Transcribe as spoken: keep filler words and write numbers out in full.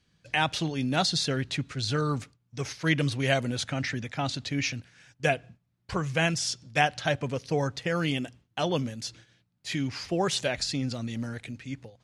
absolutely necessary to preserve the freedoms we have in this country, the Constitution, that prevents that type of authoritarian element to force vaccines on the American people.